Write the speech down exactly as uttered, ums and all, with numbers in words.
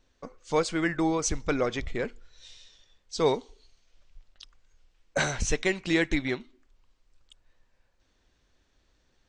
first we will do a simple logic here. So second clear T V M,